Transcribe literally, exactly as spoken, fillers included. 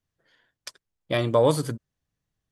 يعني بوظت